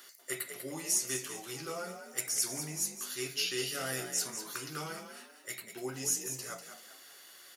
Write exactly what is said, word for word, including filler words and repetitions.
ekbruis veturiloj, eksonis preĝejaj sonoriloj, ekbolis inter